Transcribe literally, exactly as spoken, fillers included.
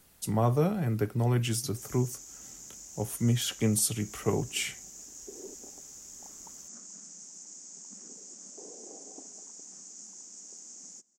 mother and acknowledges the truth of Mishkin's reproach.